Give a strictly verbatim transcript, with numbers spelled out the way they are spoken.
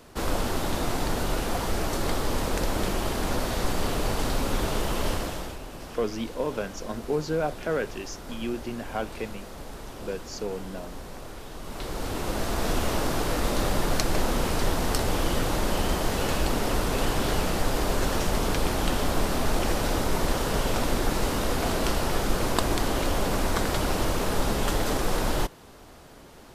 For the ovens on other apparatus used in alchemy, but so none.